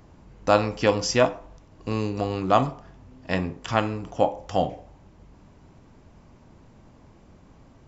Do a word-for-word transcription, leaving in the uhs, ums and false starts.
Tan Keong Saik, Ng Woon Lam, and Kan Kwok Toh